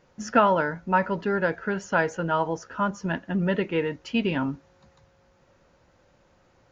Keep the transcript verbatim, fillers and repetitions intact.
Scholar Michael Dirda criticized the novel's consummate and mitigated tedium.